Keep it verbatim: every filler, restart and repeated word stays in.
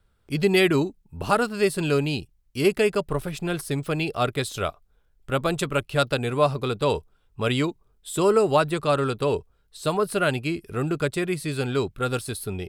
ఇది నేడు భారతదేశంలోని ఏకైక ప్రొఫెషనల్ సింఫనీ ఆర్కెస్ట్రా, ప్రపంచ ప్రఖ్యాత నిర్వహకులతో మరియు సోలో వాద్యకారులతో సంవత్సరానికి రెండు కచేరీ సీజన్లు ప్రదర్శిస్తుంది.